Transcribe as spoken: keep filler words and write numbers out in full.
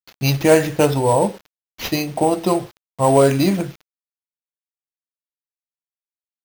em traje casual se encontram ao ar livre?